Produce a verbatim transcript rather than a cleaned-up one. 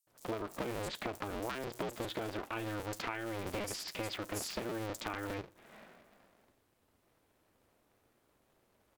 whoever put in this cup on lines, both those guys are either retiring in Davis' case or considering retirement.